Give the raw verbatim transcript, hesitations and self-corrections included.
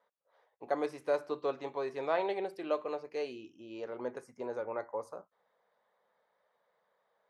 En cambio, si estás tú todo el tiempo diciendo: "Ay, no, yo no estoy loco, no sé qué", y y realmente sí tienes alguna cosa.